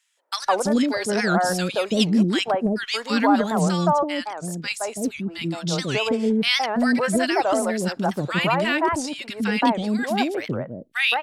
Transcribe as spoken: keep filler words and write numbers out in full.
Elements flavors are so unique, like fruity watermelon salt and spicy sweet mango chili. And we're going to set our listeners up with Friday Pack so you can find your favorite right